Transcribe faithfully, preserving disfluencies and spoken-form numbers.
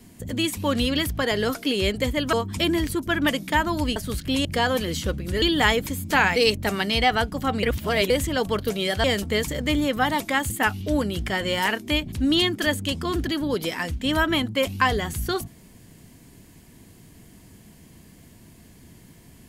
disponibles para los clientes del banco en el supermercado ubicado a sus clientes en el shopping del Lifestyle. De esta manera, Banco Familiar ofrece la oportunidad a clientes de llevar a casa única de arte, mientras que contribuye activamente a la sociedad.